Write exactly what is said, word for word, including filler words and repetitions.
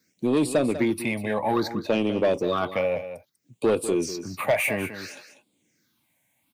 At least on the B team, we were always complaining about the lack of blitzes and pressure.